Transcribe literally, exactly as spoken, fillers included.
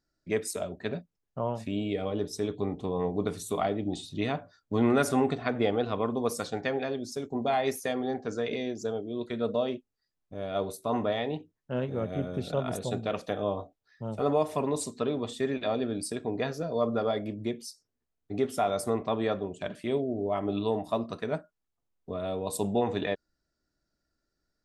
جبس او كده. اه. في قوالب سيليكون تبقى موجوده في السوق عادي بنشتريها، وبالمناسبه ممكن حد يعملها برضو، بس عشان تعمل قالب السيليكون بقى عايز تعمل انت زي ايه، زي ما بيقولوا كده داي، آه، او اسطمبه يعني. ايوه اكيد آه، تشتغل علشان باسطمبة. تعرف تعمل اه. اه. فانا بوفر نص الطريق وبشتري القوالب السيليكون جاهزه، وابدا بقى اجيب جبس، جبس على اسمنت ابيض ومش عارف ايه، واعمل لهم خلطه كده و- واصبهم في القالب.